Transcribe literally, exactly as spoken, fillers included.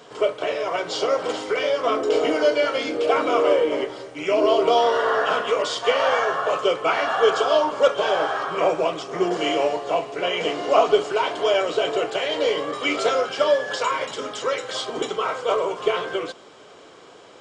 Prepare and serve with flair a culinary cabaret. You're alone and you're scared, but the banquet's all prepared. No one's gloomy or complaining, while the flatware's entertaining. We tell jokes, I do tricks with my fellow candles.